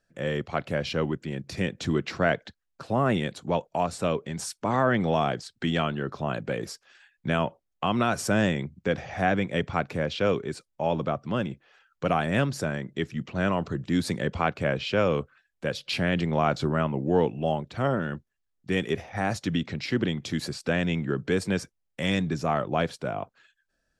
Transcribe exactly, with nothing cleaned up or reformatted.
a podcast show with the intent to attract clients while also inspiring lives beyond your client base. Now, I'm not saying that having a podcast show is all about the money, but I am saying if you plan on producing a podcast show that's changing lives around the world long term, then it has to be contributing to sustaining your business and desired lifestyle.